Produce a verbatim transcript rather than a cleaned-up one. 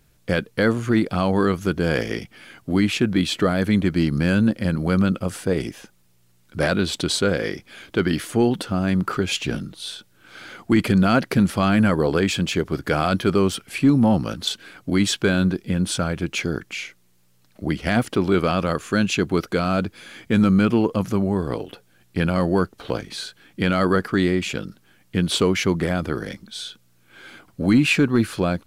At every hour of the day, we should be striving to be men and women of faith. That is to say, to be full-time Christians. We cannot confine our relationship with God to those few moments we spend inside a church. We have to live out our friendship with God in the middle of the world, in our workplace, in our recreation, in social gatherings. We should reflect